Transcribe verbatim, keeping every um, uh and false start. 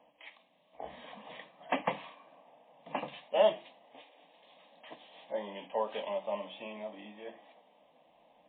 Done. I think you can torque it when it's on the machine, that'll be easier.